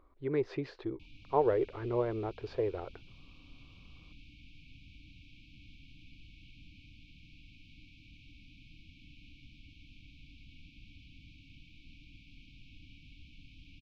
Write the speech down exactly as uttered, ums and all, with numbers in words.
You may cease to. All right, I know I am not to say that.